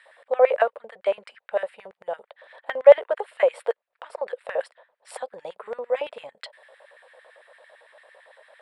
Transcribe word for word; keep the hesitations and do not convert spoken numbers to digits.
Laurie opened the dainty, perfumed note and read it with a face that, puzzled at first, suddenly grew radiant.